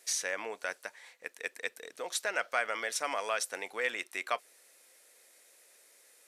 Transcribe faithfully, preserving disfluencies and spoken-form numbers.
ja muuta, että et, et, et, et onko tänä päivänä meillä samanlaista niin kuin eliittiä?